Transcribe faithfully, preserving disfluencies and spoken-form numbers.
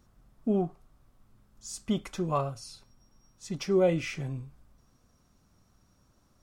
Ou, speak to us, situation.